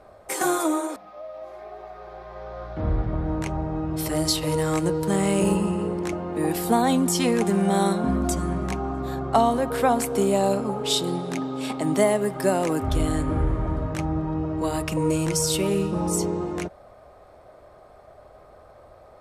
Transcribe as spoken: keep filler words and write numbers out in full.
First train on the plane, we were flying to the mountain, all across the ocean, and there we go again, walking in the streets.